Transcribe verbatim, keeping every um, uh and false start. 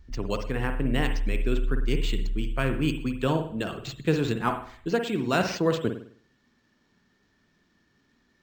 to what's going to happen next. Make those predictions week by week. We don't know. Just because there's an out, there's actually less source material.